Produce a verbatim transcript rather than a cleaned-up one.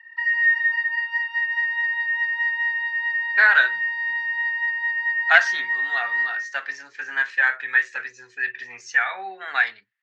Cara, assim, vamos lá, vamos lá. Você tá pensando em fazer na F I A P, mas você tá pensando em fazer presencial ou online?